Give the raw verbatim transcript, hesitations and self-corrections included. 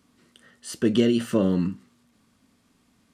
spaghetti foam.